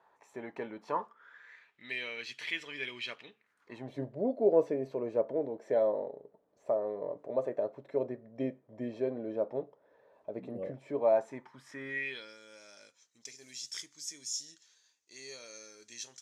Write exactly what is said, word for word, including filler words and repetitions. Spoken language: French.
c'est lequel le tien. Mais euh, j'ai très envie d'aller au Japon. Et je me suis beaucoup renseigné sur le Japon, donc c'est un, c'est un, pour moi ça a été un coup de cœur des, des, des jeunes, le Japon, avec une ouais. culture assez poussée, euh, une technologie très poussée aussi, et euh, des gens